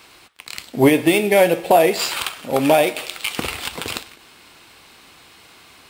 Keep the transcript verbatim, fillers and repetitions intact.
We're then going to place or make